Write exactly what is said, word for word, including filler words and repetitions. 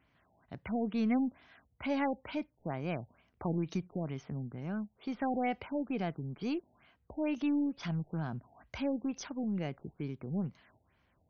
폐기는 폐할 폐자에 버릴 기자를 쓰는데요. 시설의 폐기라든지 폐기 잠수함, 폐기 처분 같이 쓰일 때는